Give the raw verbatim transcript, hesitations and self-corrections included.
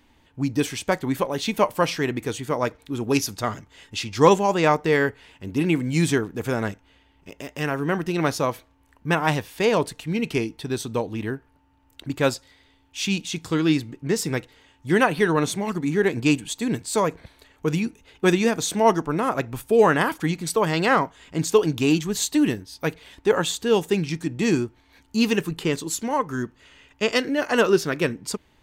we disrespected her. We felt like she felt frustrated because she felt like it was a waste of time. And she drove all the way out there and didn't even use her for that night. And I remember thinking to myself, man, I have failed to communicate to this adult leader because she she clearly is missing. Like, you're not here to run a small group. You're here to engage with students. So, like, whether you whether you have a small group or not, like before and after, you can still hang out and still engage with students. Like, there are still things you could do, even if we cancel a small group. And, and I know, listen, again, some,